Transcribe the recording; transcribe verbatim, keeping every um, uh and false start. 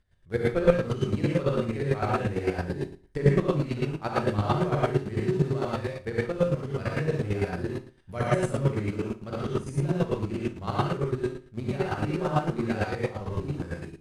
வெப்பநிலை ஈரப்பதம் காலநிலையாது. தென்பகுதியிலும் அதன் மாறுபாடு வெகுவாக வெப்பநிலை வறண்ட நிலையாது. வட சமவெளியிலும் மற்றும் சின்ன பகுதியில் மாறுபாடு மிக அதிகமான நிலையாக உள்ளது.